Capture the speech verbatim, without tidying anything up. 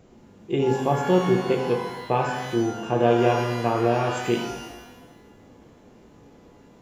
it is faster to take the bus to Kadayanallur Street